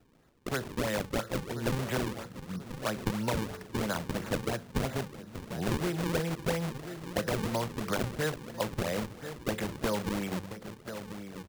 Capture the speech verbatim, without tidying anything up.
per se, perché l'angel, like the most, you know, because that doesn't really mean anything, but that's most aggressive, okay, they can still be, they can still be